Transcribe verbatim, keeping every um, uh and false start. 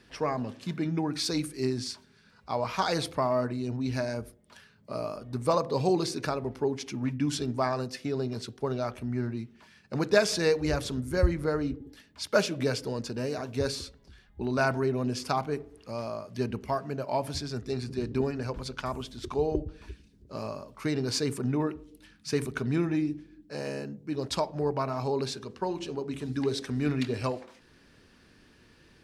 Trauma. Keeping Newark safe is our highest priority, and we have uh, developed a holistic kind of approach to reducing violence, healing, and supporting our community. And with that said, we have some very, very special guests on today. Our guests will elaborate on this topic, uh, their department, their offices, and things that they're doing to help us accomplish this goal, uh, creating a safer Newark, safer community. And we're going to talk more about our holistic approach and what we can do as community to help